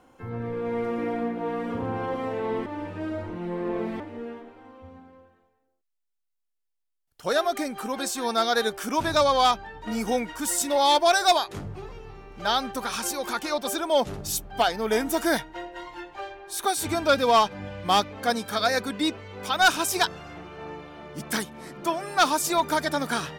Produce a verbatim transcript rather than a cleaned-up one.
富山県黒部市を流れる黒部川は日本屈指の暴れ川。なんとか橋を架けようとするも失敗の連続。しかし現代では真っ赤に輝く立派な橋が。一体どんな橋を架けたのか。